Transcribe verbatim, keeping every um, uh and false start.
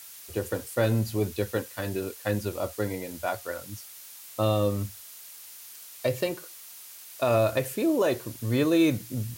different friends with different kind of kinds of upbringing and backgrounds. Um, I think uh, I feel like really